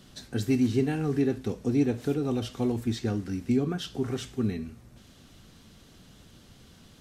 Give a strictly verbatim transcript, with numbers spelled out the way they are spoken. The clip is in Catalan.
es dirigiran al director o directora de l'Escola Oficial d'Idiomes corresponent.